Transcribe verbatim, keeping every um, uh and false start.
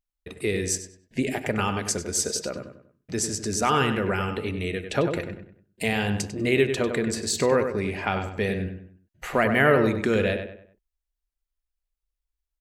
is the economics of the system. This is designed around a native token, and native tokens historically have been primarily good at